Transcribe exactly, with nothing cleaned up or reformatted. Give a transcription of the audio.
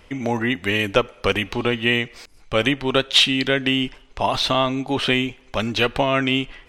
மொழி வேதப் பரிபுரையே பரிபுரச் சீரடி பாசாங்குசை பஞ்சபாணி